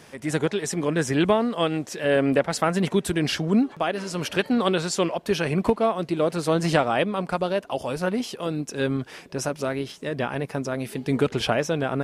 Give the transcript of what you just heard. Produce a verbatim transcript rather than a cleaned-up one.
Dieser Gürtel ist im Grunde silbern und ähm, der passt wahnsinnig gut zu den Schuhen. Beides ist umstritten und es ist so ein optischer Hingucker und die Leute sollen sich ja reiben am Kabarett, auch äußerlich. Und ähm, deshalb sage ich, der eine kann sagen, ich finde den Gürtel scheiße und der